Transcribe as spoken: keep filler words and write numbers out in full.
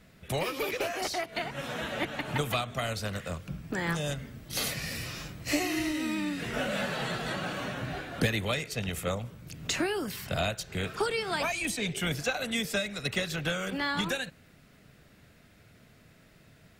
Boy, look at us. No vampires in it, though. Yeah. Betty White's in your film. Truth. That's good. Who do you like? Why are you saying Truth? Is that a new thing that the kids are doing? No. You did it.